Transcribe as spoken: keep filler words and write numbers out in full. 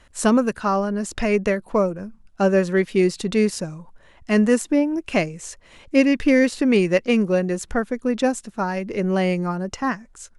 Some of the colonists paid their quota, others refused to do so, and this being the case, it appears to me that England is perfectly justified in laying on a tax.